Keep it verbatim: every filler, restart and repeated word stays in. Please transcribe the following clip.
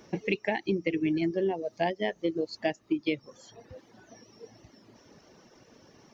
África interviniendo en la batalla de los Castillejos.